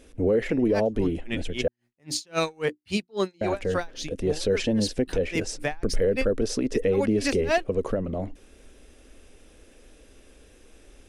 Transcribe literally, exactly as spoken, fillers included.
Where should we all be, Mister Chat? And so people in the U S are actually that the assertion is fictitious, prepared purposely to aid the escape of a criminal.